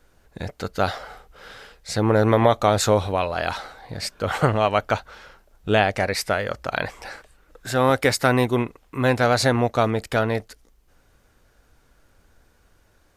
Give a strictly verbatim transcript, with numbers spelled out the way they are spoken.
Että tota, semmoinen, että mä makaan sohvalla ja, ja sitten on vaikka lääkäristä tai jotain. Että se on oikeastaan niin kuin mentävä sen mukaan, mitkä on niitä